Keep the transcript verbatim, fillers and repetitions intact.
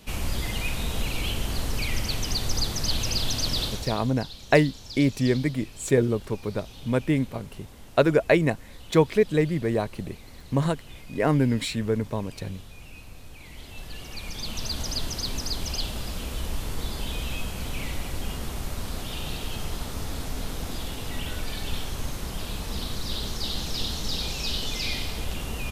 ꯃꯆꯥ ꯑꯃꯅ ꯑꯩ ꯑꯦ ꯇꯤ ꯑꯦꯝꯗꯒꯤ ꯁꯦꯜ ꯂꯧꯊꯣꯛꯄꯗ ꯃꯇꯦꯡ ꯄꯥꯡꯈꯤ ꯑꯗꯨꯒ ꯑꯩꯅ ꯆꯣꯀ꯭ꯂꯦꯠ ꯂꯩꯕꯤꯕ ꯌꯥꯈꯤꯗꯦ꯫ ꯃꯍꯥꯛ ꯌꯥꯝꯅ ꯅꯨꯡꯁꯤꯕ ꯅꯨꯄꯥꯃꯆꯥꯅꯤ꯫